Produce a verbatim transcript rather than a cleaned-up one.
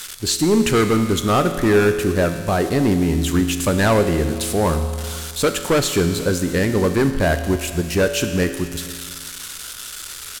The steam turbine does not appear to have by any means reached finality in its form. Such questions as the angle of impact which the jet should make with the